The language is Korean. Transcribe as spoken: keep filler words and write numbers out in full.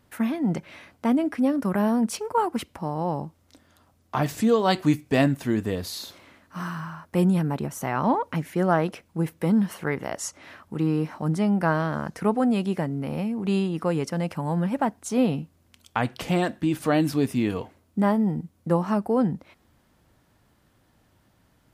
Friend, 나는 그냥 너랑 친구하고 싶어. I feel like we've been through this. 아, 벤이 한 말이었어요. I feel like we've been through this. 우리 언젠가 들어본 얘기 같네. 우리 이거 예전에 경험을 해봤지? I can't be friends with you. 난 너하곤